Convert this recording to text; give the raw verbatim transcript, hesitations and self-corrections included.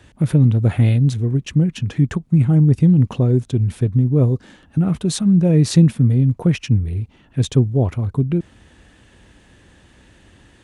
I fell into the hands of a rich merchant, who took me home with him and clothed and fed me well, and after some days sent for me and questioned me as to what I could do.